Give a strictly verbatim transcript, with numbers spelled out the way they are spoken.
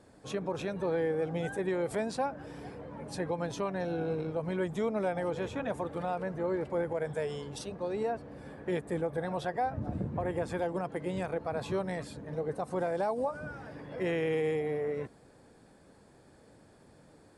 cien por ciento de, del Ministerio de Defensa. Se comenzó en el dos mil veintiuno la negociación y afortunadamente hoy, después de cuarenta y cinco días, este, lo tenemos acá. Ahora hay que hacer algunas pequeñas reparaciones en lo que está fuera del agua. Eh,